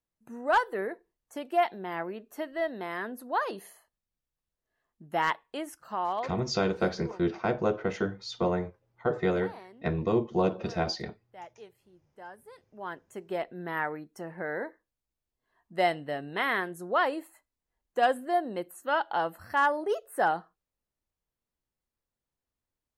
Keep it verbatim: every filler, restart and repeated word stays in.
brother to get married to the man's wife. That is called... Common side effects include high blood pressure, swelling, heart failure, and low blood potassium. That if he doesn't want to get married to her, then the man's wife does the mitzvah of chalitza.